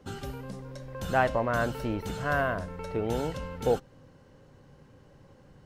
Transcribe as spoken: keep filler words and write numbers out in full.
ได้ประมาณสี่สิบห้าถึงหก